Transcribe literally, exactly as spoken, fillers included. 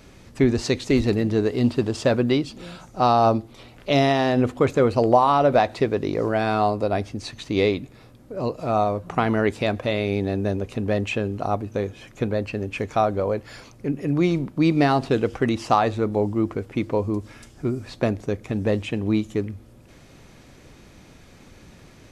through the sixties and into the into the seventies. Yes. Um, and of course there was a lot of activity around the nineteen sixty-eight uh, primary campaign, and then the convention, obviously the convention in Chicago. And, and, and we, we mounted a pretty sizable group of people who, who spent the convention week in